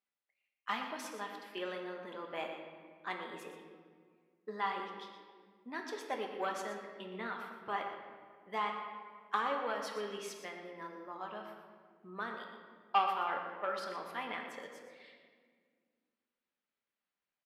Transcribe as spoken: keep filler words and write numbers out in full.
I was left feeling a little bit uneasy. Like, not just that it wasn't enough, but that I was really spending a lot of money of our personal finances